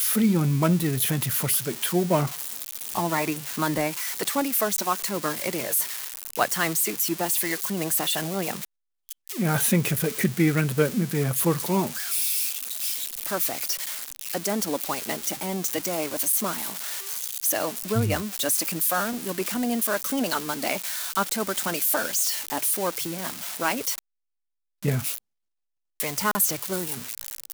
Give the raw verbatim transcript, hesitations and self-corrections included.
free on Monday the twenty-first of October. Alrighty, Monday, the twenty-first of October it is. What time suits you best for your cleaning session, William? Yeah, I think if it could be around about maybe uh, four o'clock. Perfect. A dental appointment to end the day with a smile. So, William, mm. just to confirm, you'll be coming in for a cleaning on Monday, October twenty-first at four p.m., right? Yeah. Fantastic, William.